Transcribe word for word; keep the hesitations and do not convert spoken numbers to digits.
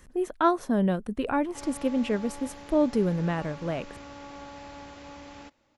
Please also note that the artist has given Jervis his full due in the matter of legs.